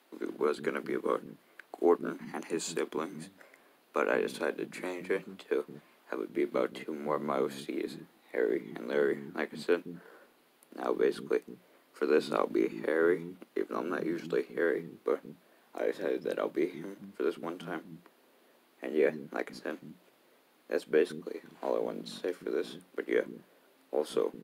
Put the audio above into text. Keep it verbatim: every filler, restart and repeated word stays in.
it was going to be about Gordon and his siblings, but I decided to change it to have it be about two more mousies, Harry and Larry, like I said. Now basically, for this I'll be Harry, even though I'm not usually Harry, but I decided that I'll be him for this one time. And yeah, like I said, that's basically all I wanted to say for this, but yeah, also,